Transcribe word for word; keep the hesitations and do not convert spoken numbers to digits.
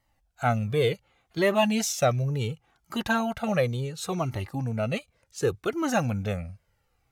आं बे लेबानिज जामुंनि गोथाव थावनायनि समानथायखौ नुनानै जोबोद मोजां मोनदों।